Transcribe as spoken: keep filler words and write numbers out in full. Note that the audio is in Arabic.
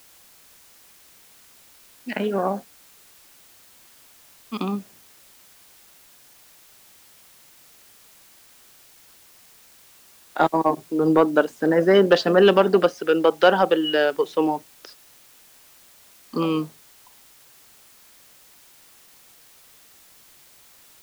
أيوه آه. إمم. آه، بنبدّر الصينية زي البشاميل برضه بس بنبدّرها بالبقسماط. إمم.